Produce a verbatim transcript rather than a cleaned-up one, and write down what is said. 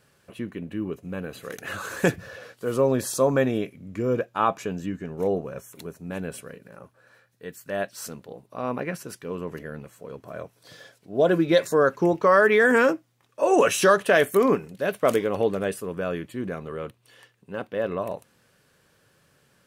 you can do with Menace right now. There's only so many good options you can roll with with Menace right now. It's that simple. Um, I guess this goes over here in the foil pile. What did we get for our cool card here, huh? Oh, a Shark Typhoon. That's probably going to hold a nice little value, too, down the road. Not bad at all.